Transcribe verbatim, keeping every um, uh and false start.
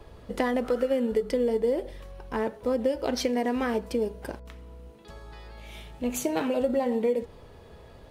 ഇതാണ് ഇപ്പോൾ ഇത് വെന്തിട്ടുള്ളത്. അപ്പോൾ ഇത് കുറച്ച് നേരം മാറ്റി വെക്കുക. നെക്സ്റ്റ് നമ്മളൊരു ബ്ലെൻഡർ എടുക്കുക.